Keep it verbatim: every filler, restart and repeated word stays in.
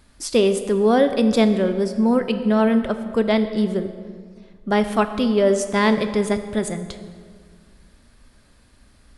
States the world in general was more ignorant of good and evil by forty years than it is at present.